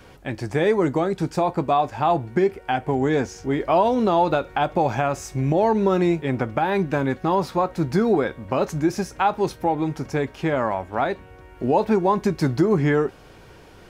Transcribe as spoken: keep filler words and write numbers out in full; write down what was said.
And today we're going to talk about how big Apple is. We all know that Apple has more money in the bank than it knows what to do with, but this is Apple's problem to take care of, right? What we wanted to do here